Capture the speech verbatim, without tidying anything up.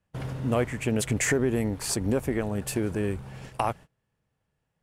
Nitrogen is contributing significantly to the